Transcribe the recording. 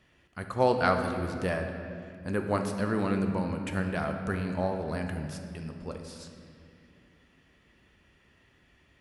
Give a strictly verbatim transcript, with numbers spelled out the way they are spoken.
I called out that he was dead, and at once everyone in the boma turned out, bringing all the lanterns in the place.